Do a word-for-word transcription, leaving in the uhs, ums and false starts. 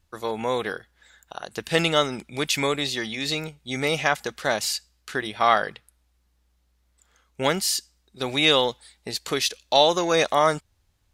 servo motor. Uh, depending on which motors you're using, you may have to press pretty hard. Once the wheel is pushed all the way on